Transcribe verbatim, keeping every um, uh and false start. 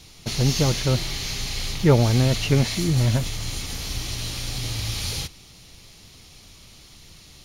等轿车用完了要清洗呢。